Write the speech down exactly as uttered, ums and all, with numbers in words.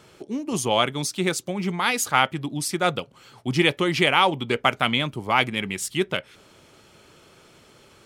um dos órgãos que responde mais rápido o cidadão. O diretor-geral do departamento, Wagner Mesquita,